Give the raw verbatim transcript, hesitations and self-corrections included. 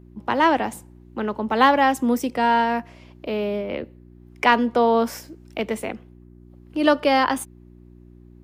palabras. Bueno, con palabras, música, eh, cantos, etcétera. Y lo que